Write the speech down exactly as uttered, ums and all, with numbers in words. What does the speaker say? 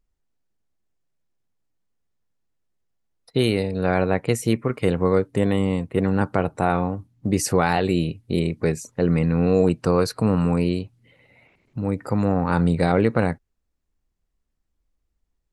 Sí, eh, la verdad que sí, porque el juego tiene, tiene un apartado visual y, y pues el menú y todo es como muy, muy como amigable para